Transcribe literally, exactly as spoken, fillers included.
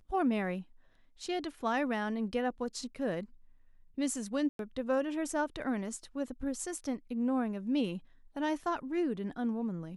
Poor Mary! She had to fly around and get up what she could. Missus Winthrop devoted herself to Ernest with a persistent ignoring of me that I thought rude and unwomanly.